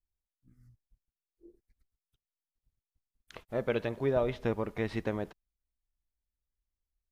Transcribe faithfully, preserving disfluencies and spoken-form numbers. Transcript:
Eh, pero ten cuidado, ¿viste? Porque si te metes